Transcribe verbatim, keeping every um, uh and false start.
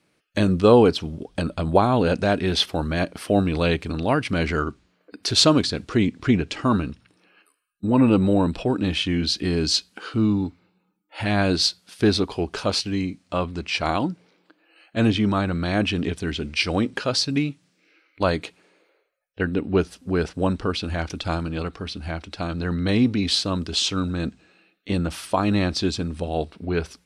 And though it's, and, and while that is format, formulaic and in large measure, to some extent pre, predetermined, one of the more important issues is who has physical custody of the child. And as you might imagine, if there's a joint custody, like they're with, with one person half the time and the other person half the time, there may be some discernment in the finances involved with